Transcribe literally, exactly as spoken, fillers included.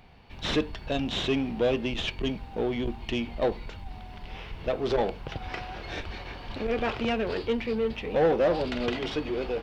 Sit and sing by the spring, O U T, out. That was all. And what about the other one, Entry Mentry? Oh, that one, uh, you said you had a...